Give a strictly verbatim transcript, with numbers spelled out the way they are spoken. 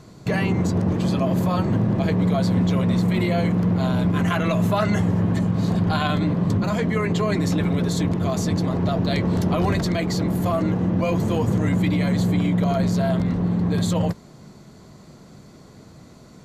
games, which was a lot of fun. I hope you guys have enjoyed this video um, and had a lot of fun. um, and I hope you're enjoying this Living with a Supercar six month update. I wanted to make some fun, well thought through videos for you guys um, that sort of